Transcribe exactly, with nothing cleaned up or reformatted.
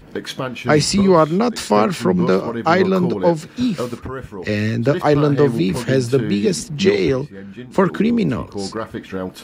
I see you are not far from the island of If, and the island of If has the biggest jail for criminals.